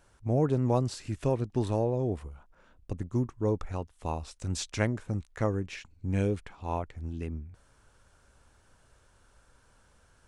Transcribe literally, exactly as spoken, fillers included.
More than once he thought it was all over, but the good rope held fast, and strength and courage nerved heart and limb.